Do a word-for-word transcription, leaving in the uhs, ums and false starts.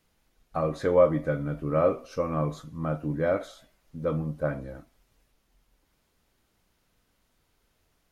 El seu hàbitat natural són els matollars de muntanya.